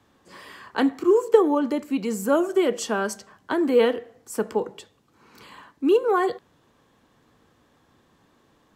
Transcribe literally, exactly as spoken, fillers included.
and prove the world that we deserve their trust and their support. Meanwhile,